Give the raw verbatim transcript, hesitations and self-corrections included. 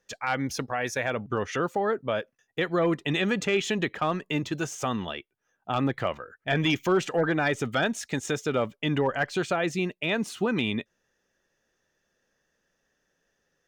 I'm surprised they had a brochure for it, but it wrote an invitation to come into the sunlight on the cover. And the first organized events consisted of indoor exercising and swimming.